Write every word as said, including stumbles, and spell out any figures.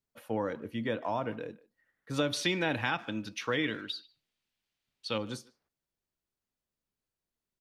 for it if you get audited, because I've seen that happen to traders. So just